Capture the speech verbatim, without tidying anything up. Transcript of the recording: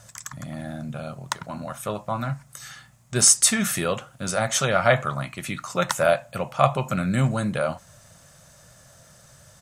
and uh, we'll get one more Philip on there. This to field is actually a hyperlink. If you click that, it'll pop open a new window.